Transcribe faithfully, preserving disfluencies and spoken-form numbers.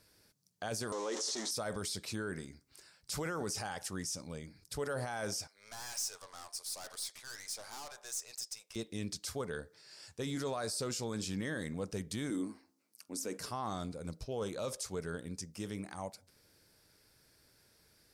As it relates to cybersecurity, Twitter was hacked recently. Twitter has massive amounts of cybersecurity. So how did this entity get into Twitter? They utilize social engineering. What they do was they conned an employee of Twitter into giving out